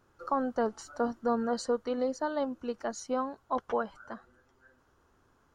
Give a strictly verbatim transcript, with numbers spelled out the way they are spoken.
Contextos donde se utiliza la implicación opuesta.